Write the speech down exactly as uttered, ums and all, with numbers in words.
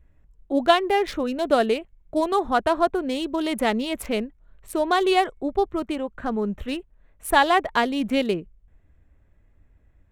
উগান্ডার সৈন্যদলে কোনও হতাহত নেই বলে জানিয়েছেন সোমালিয়ার উপ প্রতিরক্ষামন্ত্রী সালাদ আলি জেলে।